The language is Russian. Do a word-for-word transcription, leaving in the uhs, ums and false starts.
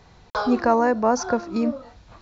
николай басков и